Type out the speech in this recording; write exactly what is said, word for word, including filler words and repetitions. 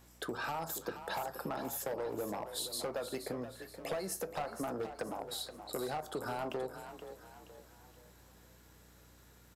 to have the Pac-Man follow the mouse, so that we can place the Pac-Man with the mouse. So we have to handle